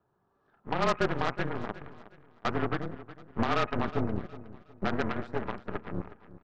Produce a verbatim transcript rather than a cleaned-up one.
മാറാത്തൊരു മാറ്റങ്ങൾ, അതിലുപരി മാറാത്ത മറ്റൊന്നും നല്ല മനുഷ്യർ പുറത്തെടുക്കുന്നു.